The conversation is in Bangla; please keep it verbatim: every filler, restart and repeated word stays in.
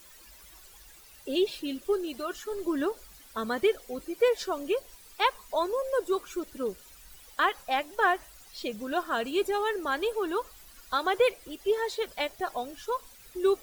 এই শিল্প নিদর্শনগুলো আমাদের অতীতের সঙ্গে এক অনন্য যোগসূত্র, আর একবার সেগুলো হারিয়ে যাওয়ার মানে হল আমাদের ইতিহাসের একটা অংশ লুপ্ত।